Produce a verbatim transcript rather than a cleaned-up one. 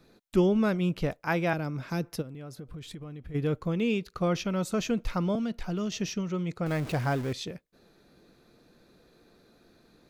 دومم این که اگرم حتی نیاز به پشتیبانی پیدا کنید، کارشناساشون تمام تلاششون رو میکنن که حل بشه.